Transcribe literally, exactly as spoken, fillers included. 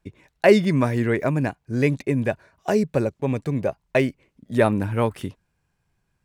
ꯑꯩꯒꯤ ꯃꯍꯩꯔꯣꯏ ꯑꯃꯅ ꯂꯤꯡꯛꯏꯟꯗ ꯑꯩ ꯄꯜꯂꯛꯄ ꯃꯇꯨꯡꯗ ꯑꯩ ꯌꯥꯝꯅ ꯍꯔꯥꯎꯈꯤ꯫